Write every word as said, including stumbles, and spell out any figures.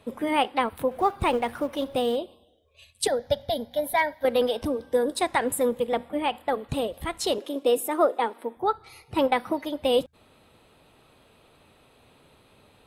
quy hoạch đảo Phú Quốc thành đặc khu kinh tế. Chủ tịch tỉnh Kiên Giang vừa đề nghị Thủ tướng cho tạm dừng việc lập quy hoạch tổng thể phát triển kinh tế xã hội đảo Phú Quốc thành đặc khu kinh tế.